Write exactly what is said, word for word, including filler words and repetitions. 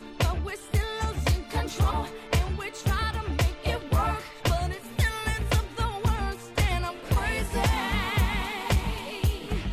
but we're still losing control, and we try to make it work, but it still ends up the worst, and I'm crazy.